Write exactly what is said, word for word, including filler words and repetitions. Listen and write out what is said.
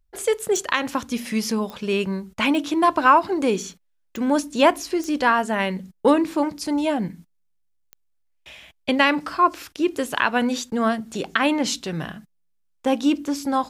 Du kannst jetzt nicht einfach die Füße hochlegen. Deine Kinder brauchen dich. Du musst jetzt für sie da sein und funktionieren. In deinem Kopf gibt es aber nicht nur die eine Stimme. Da gibt es noch